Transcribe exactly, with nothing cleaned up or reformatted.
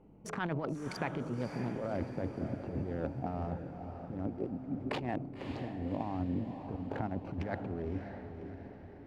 It's kind of what you expected to hear from him. What I expected to hear. Uh, you know, you can't continue on the kind of trajectory